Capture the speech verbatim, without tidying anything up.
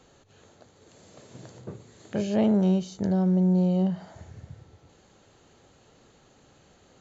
женись на мне